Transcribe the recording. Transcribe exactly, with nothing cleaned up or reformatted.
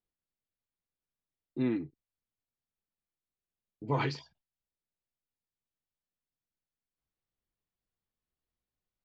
Mm, right.